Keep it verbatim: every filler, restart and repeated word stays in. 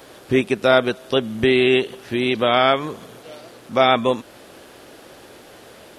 في كتاب الطب في باب باب